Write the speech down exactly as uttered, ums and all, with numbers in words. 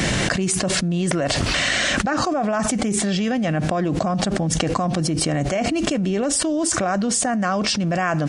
Kristof Mizler. Bachova vlastita istraživanja na polju kontrapunske kompozicione tehnike bila su u skladu sa naučnim radom